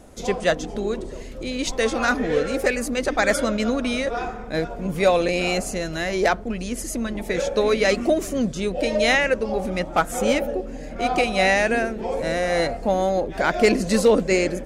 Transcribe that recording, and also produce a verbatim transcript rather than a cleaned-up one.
Esse tipo de atitude e estejam na rua. Infelizmente aparece uma minoria é, com violência, né, e a polícia se manifestou e aí confundiu quem era do movimento pacífico e quem era é, com aqueles desordeiros.